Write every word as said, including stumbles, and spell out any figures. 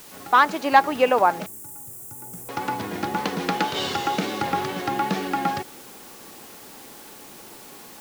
पांच जिला को येलो वार्निंग।